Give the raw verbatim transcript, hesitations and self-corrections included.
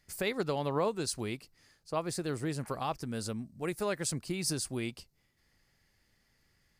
favored, though, on the road this week. So obviously there's reason for optimism. What do you feel like are some keys this week